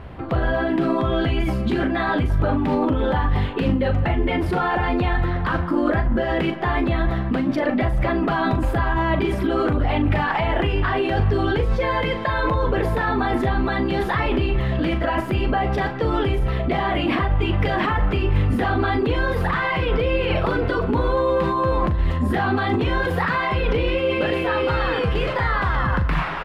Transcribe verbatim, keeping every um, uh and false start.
Penulis jurnalis pemula, independen suaranya, akurat beritanya, mencerdaskan bangsa di seluruh N K R I. Ayo tulis ceritamu bersama Zaman News I D. Literasi baca tulis dari hati ke hati. Zaman News I D untukmu. Zaman News I D.